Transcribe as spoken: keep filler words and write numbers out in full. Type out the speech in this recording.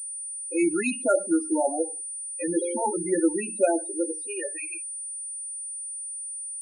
a retoucher's level, and this one would be at a retouch with a C F E.